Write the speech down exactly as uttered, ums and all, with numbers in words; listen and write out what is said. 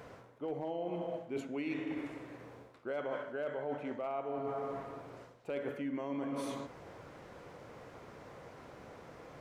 Go home this week, grab a, grab a hold of your Bible, take a few moments,